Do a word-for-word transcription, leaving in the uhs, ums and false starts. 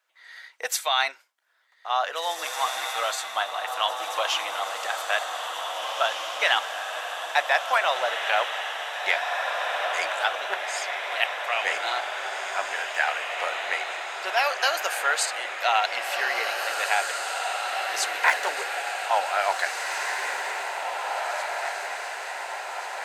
It's fine. Uh, it'll only haunt me for the rest of my life, and I'll be questioning it on my deathbed. But, you know, at that point, I'll let it go. Yeah. Maybe. I don't think it's... Yeah, probably maybe. Not. I'm going to doubt it, but maybe. So that, that was the first uh, infuriating thing that happened this weekend. At the... Oh, uh, okay.